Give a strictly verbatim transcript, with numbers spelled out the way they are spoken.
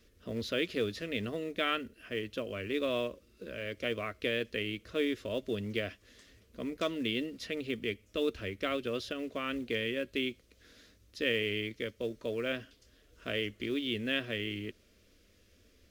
洪水橋青年空間係作為呢、這個誒、呃、計劃嘅地區夥伴嘅。咁今年青協亦都提交咗相關嘅一啲即係嘅報告呢，係表現呢係